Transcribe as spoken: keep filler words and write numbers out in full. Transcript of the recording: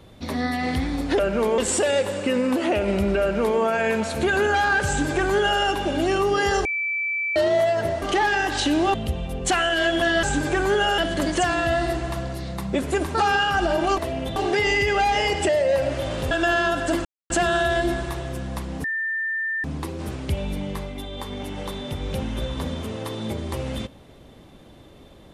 Er du second hand, er du en spillersk look, you will catch you up. Time as you can love the time. If you fall, I will be waiting. Time after time.